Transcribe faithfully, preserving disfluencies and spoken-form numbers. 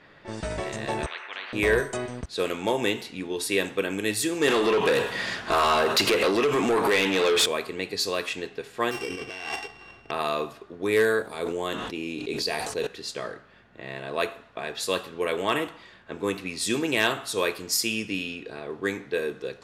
And I like what I hear. So in a moment you will see, but I'm going to zoom in a little bit uh, to get a little bit more granular so I can make a selection at the front and the back of where I want the exact clip to start. And I like, I've selected what I wanted. I'm going to be zooming out so I can see the uh, ring, the, the